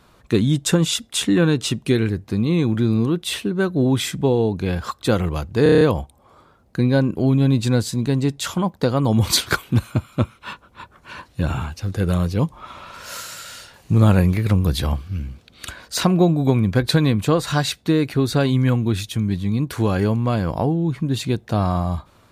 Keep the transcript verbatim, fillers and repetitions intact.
그러니까 이천십칠 년에 집계를 했더니 우리 돈으로 칠백오십억의 흑자를 봤대요. 그러니까 오 년이 지났으니까 이제 천억대가 넘었을 겁니다. 야, 참 대단하죠. 문화라는 게 그런 거죠. 음. 삼공구공님, 백천님, 저 사십 대 교사 임용고시 준비 중인 두 아이 엄마예요. 아우, 힘드시겠다.